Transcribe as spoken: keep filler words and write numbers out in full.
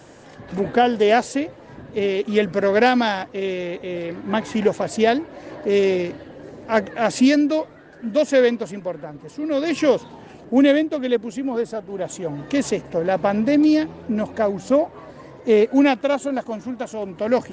bucal de A C E eh, y el programa eh, eh, maxilofacial, eh, ha, haciendo dos eventos importantes. Uno de ellos, un evento que le pusimos de saturación. ¿Qué es esto? La pandemia nos causó eh, un atraso en las consultas odontológicas.